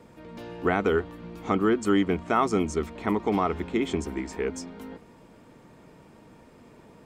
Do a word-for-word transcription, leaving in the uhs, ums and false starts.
Rather, hundreds or even thousands of chemical modifications of these hits